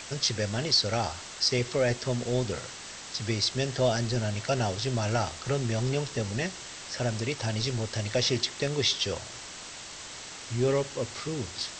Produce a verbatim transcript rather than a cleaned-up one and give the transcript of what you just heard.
집에만 있어라. safer at home order. 집에 있으면 더 안전하니까 나오지 말라. 그런 명령 때문에 사람들이 다니지 못하니까 실직된 것이죠. Europe approves.